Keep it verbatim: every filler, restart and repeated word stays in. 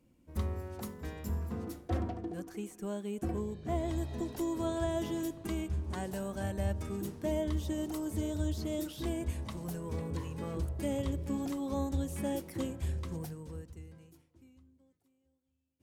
Notre histoire est trop belle pour pouvoir la jeter. Alors à la poubelle je nous ai recherchés, pour nous rendre immortels, pour nous rendre sacrés, pour nous retenir.